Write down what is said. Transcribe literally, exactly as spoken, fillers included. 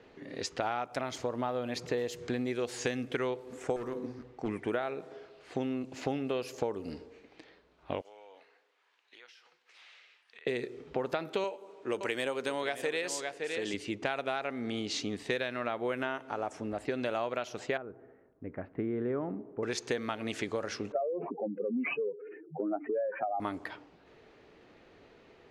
está transformado en este espléndido centro forum cultural Fundos Forum. Algo lioso. Eh, por tanto, lo primero que tengo que hacer es felicitar, dar mi sincera enhorabuena a la Fundación de la Obra Social de Castilla y León por este magnífico resultado, su compromiso con la ciudad de Salamanca.